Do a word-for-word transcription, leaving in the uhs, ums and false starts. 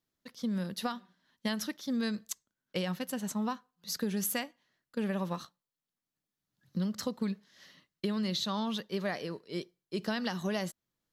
qui me, tu vois, il y a un truc qui me... Et en fait, ça, ça s'en va, puisque je sais que je vais le revoir. Donc, trop cool. Et on échange, et voilà. Et, et, et quand même, la relation